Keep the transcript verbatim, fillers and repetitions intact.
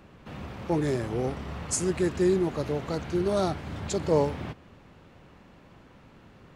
捕鯨を続けていいのかどうかっていうのはちょっと